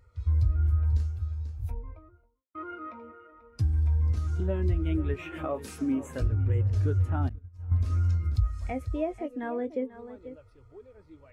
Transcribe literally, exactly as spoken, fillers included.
Learning English helps me celebrate good times. S B S acknowledges